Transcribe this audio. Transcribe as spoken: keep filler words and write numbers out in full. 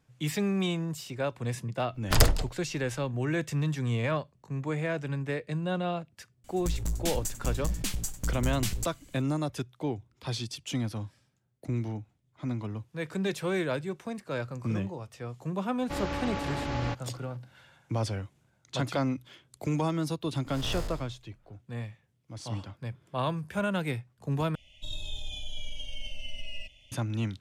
이승민 씨가 보냈습니다. 네. 독서실에서 몰래 듣는 중이에요. 공부해야 되는데 엔나나 듣고 싶고 어떡하죠? 그러면 딱 엔나나 듣고 다시 집중해서 공부하는 걸로. 네, 근데 저희 라디오 포인트가 약간 그런 네. 것 같아요. 공부하면서 편히 들을 수 있는 약간 그런. 맞아요. 잠깐 맞죠? 공부하면서 또 잠깐 쉬었다 갈 수도 있고. 네, 맞습니다. 어, 네, 마음 편안하게 공부하면. 이삼님